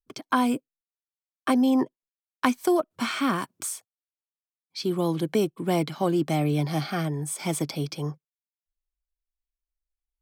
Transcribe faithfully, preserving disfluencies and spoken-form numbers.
I... I mean, I thought perhaps... She rolled a big red hollyberry in her hands, hesitating.